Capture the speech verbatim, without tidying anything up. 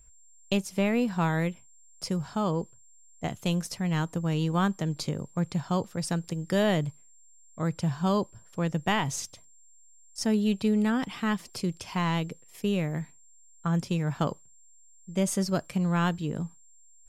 It's very hard to hope that things turn out the way you want them to, or to hope for something good, or to hope for the best. So you do not have to tag fear onto your hope. This is what can rob you